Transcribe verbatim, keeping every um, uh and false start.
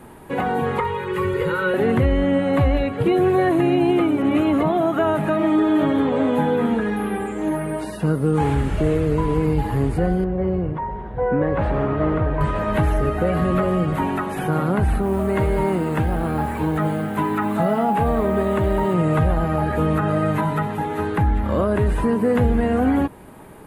प्यार लेकिन नहीं होगा कम, सब उनके हैं जलवे, मैं चलने से पहले सांसों में, आँखों में, ख्वाबों में, यादों में, और इस दिल में